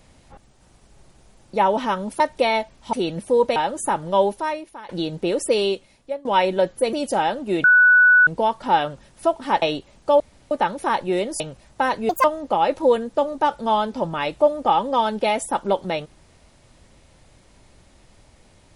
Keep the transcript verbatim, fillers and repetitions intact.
遊行窟嘅前副秘書長岑敖暉發言表示，因為律政司長袁國強覆核高等法院八月中改判東北案同埋公港案嘅十六名